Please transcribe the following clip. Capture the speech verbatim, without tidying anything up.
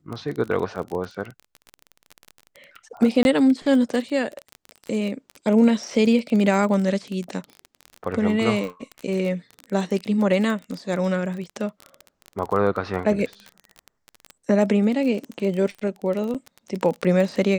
No sé qué otra cosa puede ser. Me genera mucha nostalgia eh, algunas series que miraba cuando era chiquita. Por ejemplo, Ponele eh, las de Cris Morena, no sé, alguna habrás visto. me acuerdo de Casi La que, Ángeles. la primera que, que yo recuerdo, tipo, primera serie